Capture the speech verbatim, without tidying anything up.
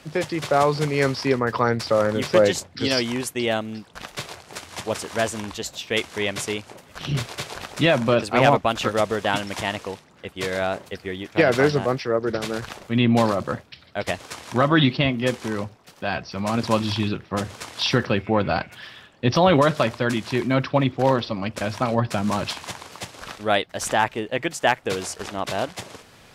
fifty thousand E M C in my Klein Star, and you it's could like just, just you know use the um, what's it, resin just straight for E M C. Yeah, but because we I have a bunch of rubber down in mechanical. If you're uh, if you're yeah, there's a that. bunch of rubber down there. We need more rubber. Okay. Rubber you can't get through that, so might as well just use it for strictly for that. It's only worth like thirty-two, no twenty-four or something like that. It's not worth that much. Right, a stack, is, a good stack though is, is not bad.